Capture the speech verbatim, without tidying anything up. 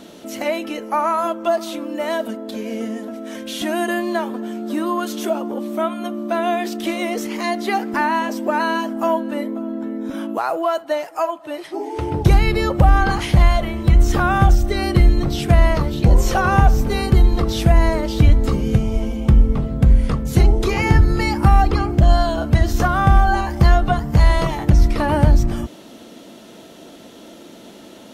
Take it all, but you never give. Should've known you was trouble from the first kiss. Had your eyes wide open, why were they open? Gave you all I had and you tossed it in the trash. You tossed it in the trash, you did. To give me all your love is all I ever ask, 'cause